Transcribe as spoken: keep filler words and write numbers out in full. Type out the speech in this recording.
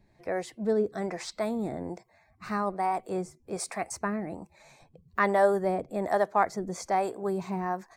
really understand how that is, is transpiring. I know that in other parts of the state we have